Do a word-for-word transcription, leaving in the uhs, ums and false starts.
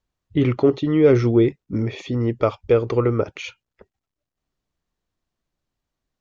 Il continue à jouer mais finit par perdre le match.